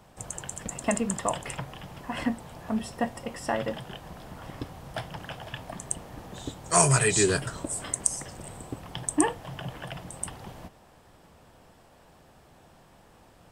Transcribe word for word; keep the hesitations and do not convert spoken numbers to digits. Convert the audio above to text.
I can't even talk. I'm just that excited. Oh, why'd I do that? Hmm?